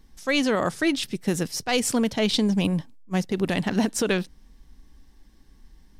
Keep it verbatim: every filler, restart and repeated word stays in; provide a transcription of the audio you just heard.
freezer or a fridge because of space limitations. I mean, most people don't have that sort of